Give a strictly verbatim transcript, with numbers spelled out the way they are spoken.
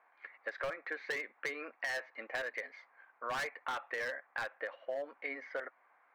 It's going to say Bing Ads Intelligence right up there at the home insert.